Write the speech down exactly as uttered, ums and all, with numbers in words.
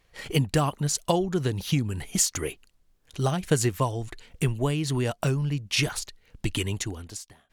In darkness older than human history, life has evolved in ways we are only just beginning to understand.